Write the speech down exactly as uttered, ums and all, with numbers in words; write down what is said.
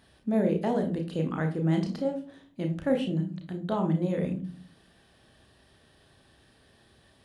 Mary Ellen became argumentative, impertinent, and domineering.